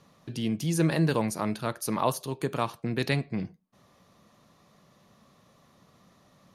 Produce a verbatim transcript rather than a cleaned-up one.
Die in diesem Änderungsantrag zum Ausdruck gebrachten Bedenken.